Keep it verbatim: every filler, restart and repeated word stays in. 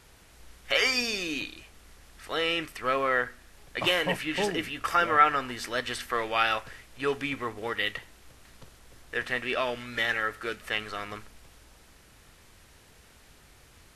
Hey! Flamethrower. Again, oh, if you just, if you climb yeah. around on these ledges for a while, you'll be rewarded. There tend to be all manner of good things on them.